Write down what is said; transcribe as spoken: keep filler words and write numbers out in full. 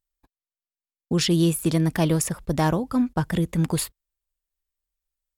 Уже ездили на колесах по дорогам, покрытым густой